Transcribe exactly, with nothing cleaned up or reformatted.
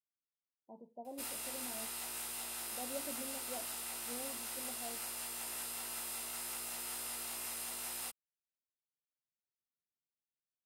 هتشتغلي تقفلي معاكي، ده بياخد منك وقت جهد وكل حاجة.